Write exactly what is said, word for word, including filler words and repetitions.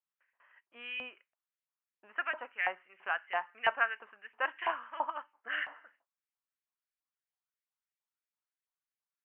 I zobacz, jaka jest inflacja. Mi naprawdę to wtedy starczało.